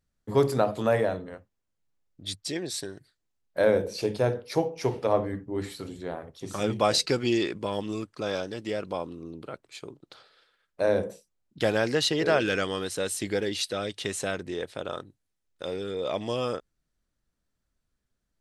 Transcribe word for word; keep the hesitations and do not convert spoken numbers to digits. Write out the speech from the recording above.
Nikotin aklına gelmiyor. Ciddi misin? Evet, şeker çok çok daha büyük bir uyuşturucu yani Abi kesinlikle. başka bir bağımlılıkla yani diğer bağımlılığını bırakmış oldun. Evet. Genelde şey Ee, derler ama mesela sigara iştahı keser diye falan. Ee, ama